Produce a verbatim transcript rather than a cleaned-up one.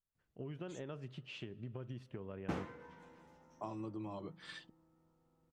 O yüzden en az iki kişi bir body istiyorlar yani. Anladım abi.